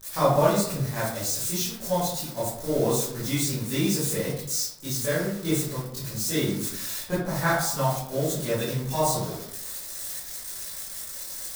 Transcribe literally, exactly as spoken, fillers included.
how bodies can have a sufficient quantity of pores producing these effects is very difficult to conceive, but perhaps not altogether impossible.